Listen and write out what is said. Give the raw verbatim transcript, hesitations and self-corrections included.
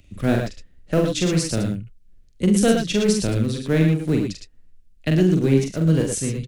cracked, held a cherry stone. Inside the cherry stone was a grain of wheat, and in the wheat a millet seed.